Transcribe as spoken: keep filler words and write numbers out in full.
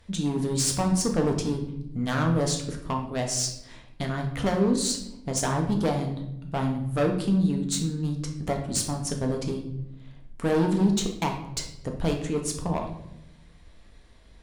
due the responsibility now rests with Congress, and I close as I began by invoking you to meet that responsibility, bravely to act the patriot's part.